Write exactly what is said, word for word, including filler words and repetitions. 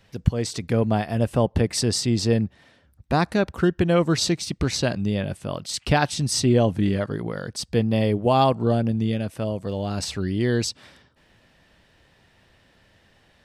the place to go my N F L picks this season. Back up creeping over sixty percent in the N F L. Just catching C L V everywhere. It's been a wild run in the N F L over the last three years.